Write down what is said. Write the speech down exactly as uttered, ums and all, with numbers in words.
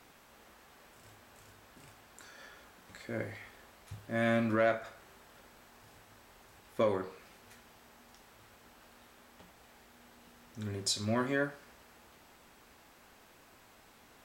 Okay, and wrap forward. I'm gonna need some more here.